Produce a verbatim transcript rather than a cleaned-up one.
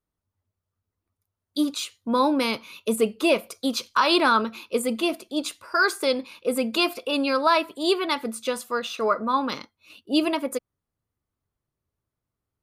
Each moment is a gift. Each item is a gift. Each person is a gift in your life, even if it's just for a short moment. Even if it's a